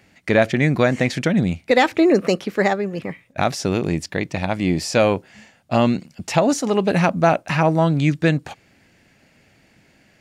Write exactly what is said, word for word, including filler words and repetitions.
Good afternoon, Gwen. Thanks for joining me. Good afternoon. Thank you for having me here. Absolutely. It's great to have you. So um, tell us a little bit how, about how long you've been